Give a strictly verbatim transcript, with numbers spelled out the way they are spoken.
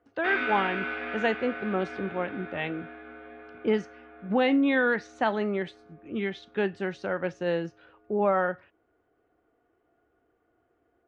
Third one is, I think, the most important thing is when you're selling your your goods or services, or